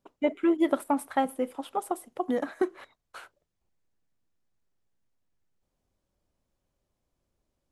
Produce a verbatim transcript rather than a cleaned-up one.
ne peux plus vivre sans stress. Et franchement, ça, c'est pas bien.